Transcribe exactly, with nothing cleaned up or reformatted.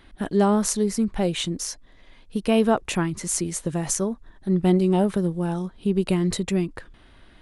At last, losing patience, he gave up trying to seize the vessel, and bending over the well, he began to drink.